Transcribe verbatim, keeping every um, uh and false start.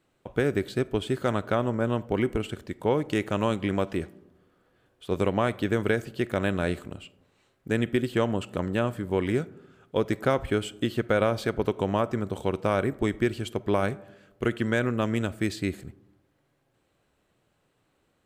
Απέδειξε πως είχα να κάνω με έναν πολύ προσεκτικό και ικανό εγκληματία. Στο δρομάκι δεν βρέθηκε κανένα ίχνος. Δεν υπήρχε όμως καμιά αμφιβολία ότι κάποιος είχε περάσει από το κομμάτι με το χορτάρι που υπήρχε στο πλάι, προκειμένου να μην αφήσει ίχνη.